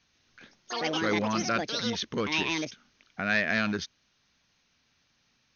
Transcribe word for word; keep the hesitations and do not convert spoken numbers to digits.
So I want that piece purchased. And I, I understand.